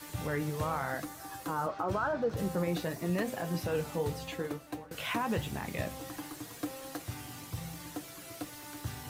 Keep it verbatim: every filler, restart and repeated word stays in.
where you are. Uh, a lot of this information in this episode holds true for cabbage maggot.